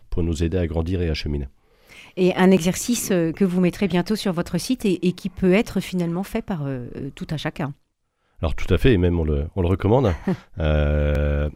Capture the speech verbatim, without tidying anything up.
pour nous aider à grandir et à cheminer. Et un exercice que vous mettrez bientôt sur votre site et, et qui peut être finalement fait par euh, tout un chacun. Alors tout à fait, et même on le, on le recommande. euh,